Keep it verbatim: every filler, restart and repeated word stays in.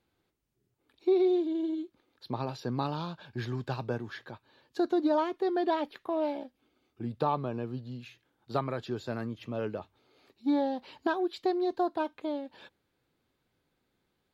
Hihihi, smála se malá žlutá beruška. Co to děláte, medáčkové? Lítáme, nevidíš? Zamračil se na ní Čmelda. Je, naučte mě to také.